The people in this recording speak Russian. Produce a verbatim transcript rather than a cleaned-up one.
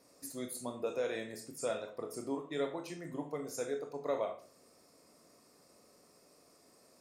Действует с мандатариями специальных процедур и рабочими группами Совета по правам.